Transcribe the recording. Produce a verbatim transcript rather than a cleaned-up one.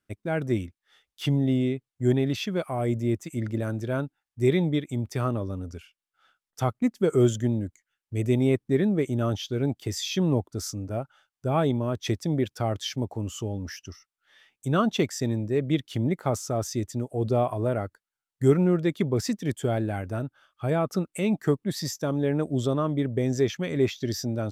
Ekler değil, kimliği, yönelişi ve aidiyeti ilgilendiren derin bir imtihan alanıdır. Taklit ve özgünlük, medeniyetlerin ve inançların kesişim noktasında daima çetin bir tartışma konusu olmuştur. İnanç ekseninde bir kimlik hassasiyetini odağa alarak, görünürdeki basit ritüellerden hayatın en köklü sistemlerine uzanan bir benzeşme eleştirisinden